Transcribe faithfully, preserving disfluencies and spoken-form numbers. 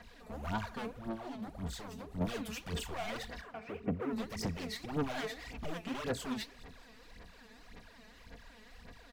comarca, com seus documentos pessoais, antecedentes criminais e adquirir as suas